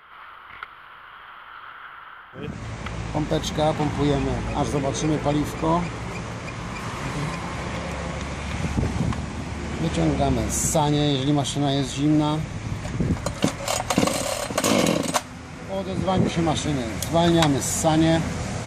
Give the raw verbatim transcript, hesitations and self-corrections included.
Pompeczka, pompujemy, aż zobaczymy paliwko. Wyciągamy ssanie, jeżeli maszyna jest zimna. Po odezwaniu się maszyny zwalniamy ssanie.